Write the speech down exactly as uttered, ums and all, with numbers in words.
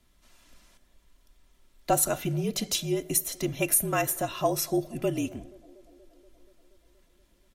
Das raffinierte Tier ist dem Hexenmeister haushoch überlegen.